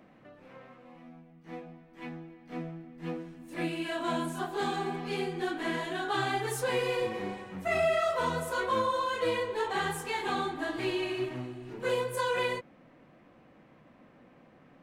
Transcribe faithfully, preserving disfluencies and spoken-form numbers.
Three of us afloat in the meadow by the Swede. Three of us aboard in the basket on the lee. Winds are in